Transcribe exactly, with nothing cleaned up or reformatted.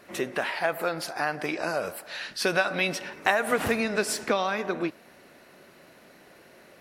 the heavens and the earth. So that means everything in the sky that we